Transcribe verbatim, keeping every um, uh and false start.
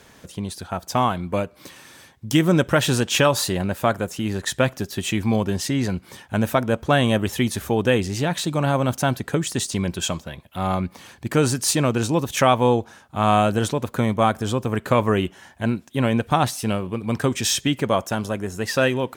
He needs to have time. But given the pressures at Chelsea and the fact that he's expected to achieve more this season, and the fact they're playing every three to four days, is he actually going to have enough time to coach this team into something? Um, because it's, you know, there's a lot of travel, uh, there's a lot of coming back, there's a lot of recovery. And, you know, in the past, you know, when, when coaches speak about times like this, they say, look,